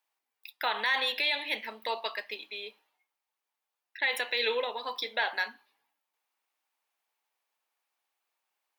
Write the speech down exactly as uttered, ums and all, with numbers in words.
ก่อนหน้านี้ก็ยังเห็นทำตัวปกติดีใครจะไปรู้หรอกว่าเขาคิดแบบนั้น